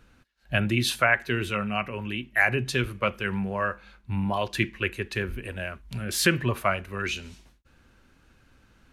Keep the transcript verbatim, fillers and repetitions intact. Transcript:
And these factors are not only additive, but they're more multiplicative in a, a simplified version.